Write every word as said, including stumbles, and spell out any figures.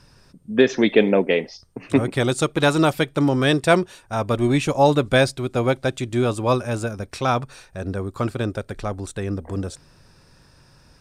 This weekend, no games. Okay, let's hope it doesn't affect the momentum, uh, but we wish you all the best with the work that you do as well as uh, the club, and uh, we're confident that the club will stay in the Bundesliga.